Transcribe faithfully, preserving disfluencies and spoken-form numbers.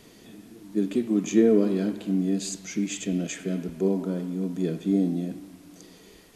wielkiego dzieła, jakim jest przyjście na świat Boga i objawienie,